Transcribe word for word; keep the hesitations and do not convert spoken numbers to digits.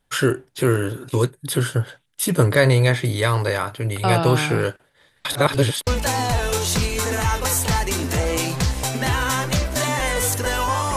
是就是逻就是基本概念应该是一样的呀，就你应该都呃，是。